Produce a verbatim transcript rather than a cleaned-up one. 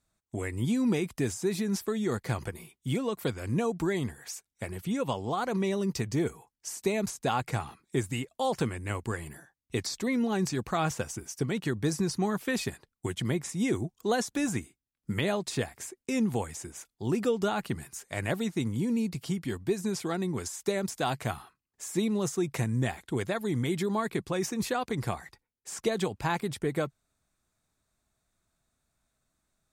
When you make decisions for your company, you look for the no-brainers. And if you have a lot of mailing to do, Stamps dot com is the ultimate no-brainer. It streamlines your processes to make your business more efficient, which makes you less busy. Mail checks, invoices, legal documents, and everything you need to keep your business running with Stamps dot com. Seamlessly connect with every major marketplace and shopping cart. Schedule package pickup.